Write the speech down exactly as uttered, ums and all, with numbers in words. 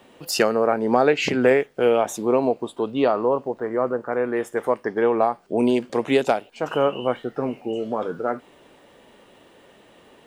a unor animale și le uh, asigurăm o custodie a lor pe o perioadă în care le este foarte greu la unii proprietari. Așa că vă așteptăm cu mare drag.